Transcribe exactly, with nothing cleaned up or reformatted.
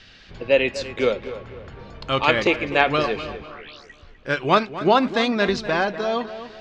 that it's good. Okay. I'm taking that well, position. Uh, one one thing that is bad though